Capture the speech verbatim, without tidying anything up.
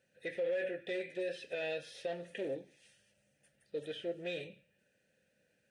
If I were to take this as sum two, so this would mean